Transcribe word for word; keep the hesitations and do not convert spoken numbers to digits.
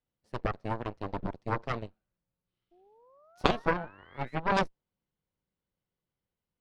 ese partido frente al Deportivo Cali. Sí, fue un, fue un